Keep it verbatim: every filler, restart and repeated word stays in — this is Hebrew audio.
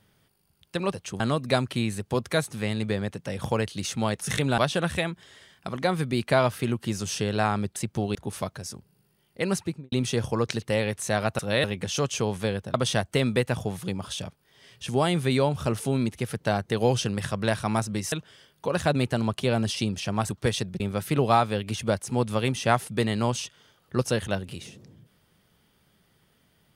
אתם לא תתשוב לענות גם כי זה פודקאסט ואין לי באמת את היכולת לשמוע את צריכים להרבה שלכם, אבל גם ובעיקר אפילו כי זו שאלה ציפורית תקופה כזו. אין מספיק מילים שיכולות לתאר את סערת ישראל, הרגשות שעוברת עליו, שאתם בטח עוברים עכשיו. שבועיים ויום חלפו ממתקפת הטרור של מחבלי החמאס בישראל. כל אחד מאיתנו מכיר אנשים, שמע סופשת בהם, ואפילו ראה והרגיש בעצמו דברים שאף בן אנוש לא צריך להרגיש.